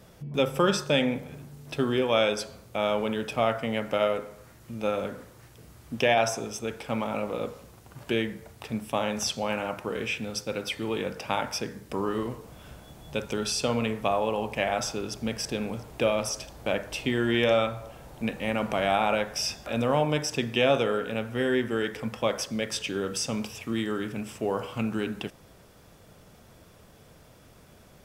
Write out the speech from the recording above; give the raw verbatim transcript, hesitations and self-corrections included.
The first thing to realize uh, when you're talking about the gases that come out of a big confined swine operation is that it's really a toxic brew, that there's so many volatile gases mixed in with dust, bacteria, and antibiotics, and they're all mixed together in a very, very complex mixture of some three or even four hundred different